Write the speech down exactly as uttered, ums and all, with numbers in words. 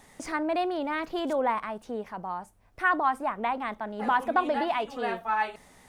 ฉันไม่ได้มีหน้าที่ดูแล ไอ ที ค่ะบอสถ้าบอสอยากได้งานตอนนี้บอสก็ต้องไปบี้ ไอ ที